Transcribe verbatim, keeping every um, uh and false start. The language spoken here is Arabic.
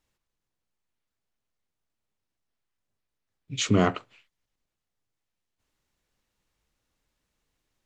اشمعنى؟